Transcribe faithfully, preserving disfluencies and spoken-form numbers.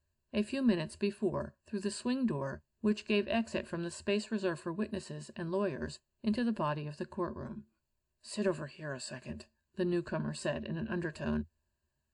a few minutes before through the swing door which gave exit from the space reserved for witnesses and lawyers into the body of the courtroom. "Sit over here a second," the newcomer said in an undertone.